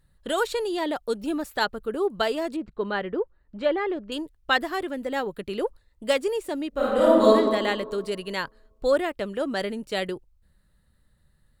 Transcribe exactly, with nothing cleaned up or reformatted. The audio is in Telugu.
రోషనియ్యాల ఉద్యమ స్థాపకుడు బయాజిద్ కుమారుడు జలాలుద్దీన్ పదహారు వందల ఒకటిలో గజనీ సమీపంలో మొఘల్ దళాలతో జరిగిన పోరాటంలో మరణించాడు.